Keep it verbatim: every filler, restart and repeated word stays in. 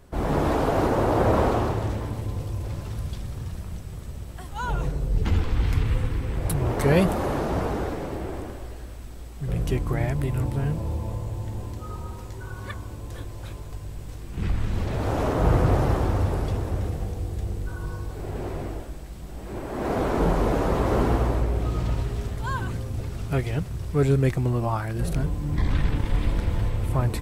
Okay. We can get grabbed, you know what I'm saying? Again, we'll just make them a little higher this time. Find